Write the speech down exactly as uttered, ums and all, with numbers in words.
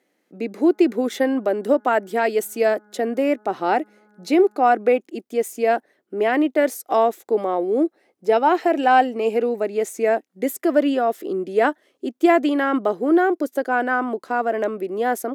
बिभूतिभूषण बन्द्योपाध्यायस्य चन्देर् पहाड़, gym Corbett इत्यस्य man-eaters of Kumaon, Jawaharlal Nehru वर्यस्य डिस्कवरी आफ् इण्डिया इत्यादीनां बहूनां पुस्तकानां मुखावरणं विन्यासं